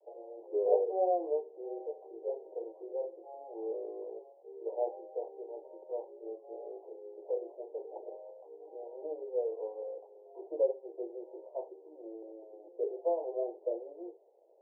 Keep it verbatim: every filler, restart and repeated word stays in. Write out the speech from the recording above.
Donc, euh, là, c'est déjà cet invité-là, du coup, euh, il remplit forcément tout ça, donc, euh, c'est pas des concepts, en fait. Mais, euh, aussi, là, ce que j'ai fait, c'est un petit peu, il n'y avait pas un moment où c'était amusé.